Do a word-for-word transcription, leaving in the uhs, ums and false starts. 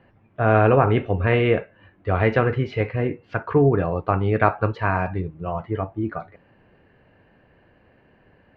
เอ่อระหว่างนี้ผมให้เดี๋ยวให้เจ้าหน้าที่เช็คให้สักครู่เดี๋ยวตอนนี้รับน้ำชาดื่มรอที่ล็อบบี้ก่อน